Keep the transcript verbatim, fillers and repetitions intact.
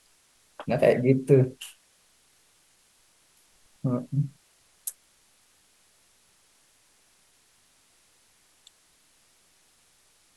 Nah kayak gitu. Mm-mm.